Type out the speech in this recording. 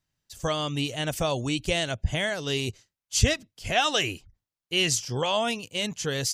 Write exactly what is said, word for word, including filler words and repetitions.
from the N F L weekend. Apparently, Chip Kelly is drawing interest